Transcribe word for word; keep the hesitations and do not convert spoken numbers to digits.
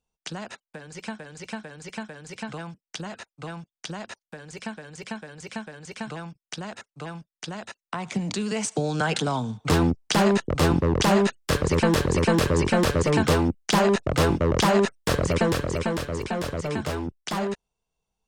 clap, bonesica, bonesica, bonesica, bonesica, boom, clap, boom, clap, bonesica, bonesica, bonesica, bonesica, boom, clap, boom, clap. I can do this all night long. Boom, clap, boom, clap, bonesica, bonesica, bonesica, bonesica, boom, clap, boom, clap, bonesica, bonesica, bonesica, bonesica, boom, clap.